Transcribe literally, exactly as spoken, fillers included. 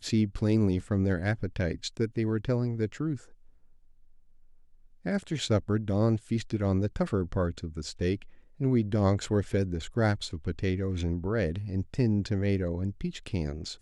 see plainly from their appetites that they were telling the truth. After supper, Don feasted on the tougher parts of the steak, and we donks were fed the scraps of potatoes and bread and tinned tomato and peach cans.